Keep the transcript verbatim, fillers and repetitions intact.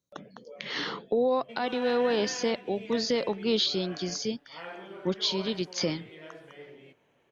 uwo ari we wese uguze ubwishingizi buciriritse